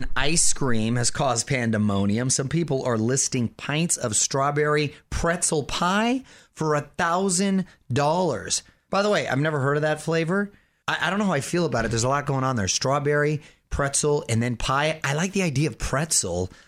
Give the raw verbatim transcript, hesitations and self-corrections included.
ice cream has caused pandemonium. Some people are listing pints of strawberry pretzel pie for a thousand dollars. By the way, I've never heard of that flavor. I, I don't know how I feel about it. There's a lot going on there. Strawberry, pretzel, and then pie. I like the idea of pretzel.